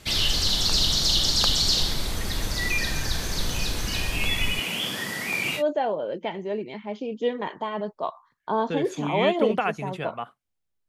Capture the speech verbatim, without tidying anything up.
说在我的感觉里面还是一只蛮大的狗，呃，很巧，我也有一只小狗。